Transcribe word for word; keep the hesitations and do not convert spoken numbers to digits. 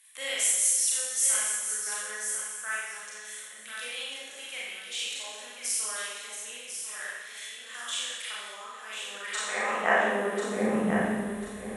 This, the sister of the sun, grew rather frightened, and beginning at the beginning, she told him the story of his meeting her, and how she had come a long way in order to marry him.